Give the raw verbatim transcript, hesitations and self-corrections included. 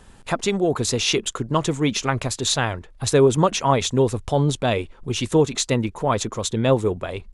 Captain Walker says ships could not have reached Lancaster Sound, as there was much ice north of Ponds Bay, which he thought extended quite across to Melville Bay.